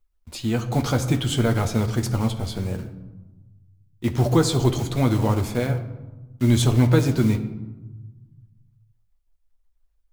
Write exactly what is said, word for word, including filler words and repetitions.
Contraster tout cela grâce à notre expérience personnelle. Et pourquoi se retrouve-t-on à devoir le faire? Nous ne serions pas étonnés.